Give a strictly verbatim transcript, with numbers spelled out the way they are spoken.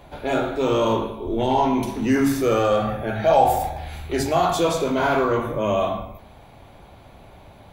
And uh, long youth uh, and health is not just a matter of uh,